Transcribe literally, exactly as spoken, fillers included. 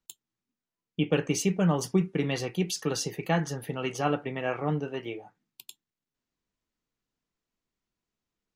Hi participen els vuit primers equips classificats en finalitzar la primera ronda de lliga.